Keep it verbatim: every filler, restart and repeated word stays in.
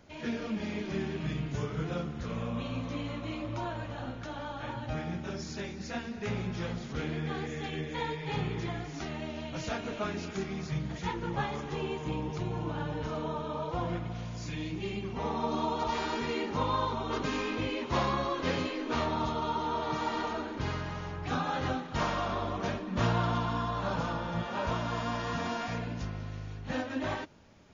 Hear me, living word of God. Me, living word of God. And with the saints and angels reign. With the saints and angels reign. A sacrifice pleasing to sacrifice our pleasing Lord. To our Lord. Singing holy, holy, holy Lord, God of power and might. Heaven and